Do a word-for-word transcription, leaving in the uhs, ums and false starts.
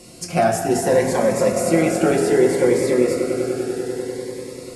cast, the aesthetics are, it's like serious story, serious story, serious